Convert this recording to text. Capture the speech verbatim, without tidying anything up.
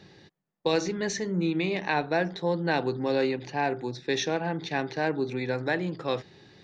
بازی مثل نیمه اول تند نبود، ملایم‌تر بود، فشار هم کمتر بود رو ایران، ولی این کافی